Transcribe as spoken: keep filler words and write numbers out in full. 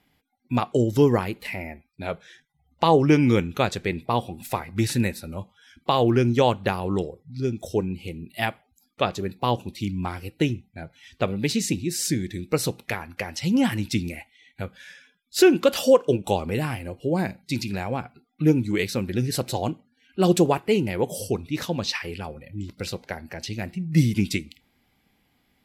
มา override แทนนะครับเป้าเรื่องเงินก็อาจจะเป็นเป้าของฝ่าย business อ่ะเนาะเป้าเรื่องยอดดาวน์โหลดเรื่องคนเห็นแอปก็อาจจะเป็นเป้าของทีม marketing นะครับแต่มันไม่ใช่สิ่งที่สื่อถึงประสบการณ์การใช้งานจริงๆไงครับซึ่งก็โทษองค์กรไม่ได้นะเพราะว่าจริงๆแล้วอะเรื่อง ยู เอ็กซ์ มันเป็นเรื่องที่ซับซ้อนเราจะวัดได้ยังไงว่าคนที่เข้ามาใช้เราเนี่ยมีประสบการณ์การใช้งานที่ดีจริง